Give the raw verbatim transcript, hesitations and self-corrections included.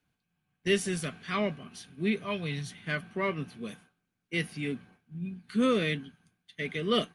This is a power box we always have problems with. If you could take a look.